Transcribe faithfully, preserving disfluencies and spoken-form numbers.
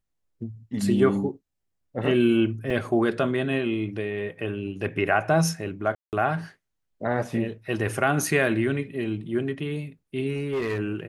Sí, yo Y, ju- ajá. el, eh, jugué también el de, el de Piratas, el Black Flag, Ah, sí. el, el de Francia, el, Uni- el Unity y el,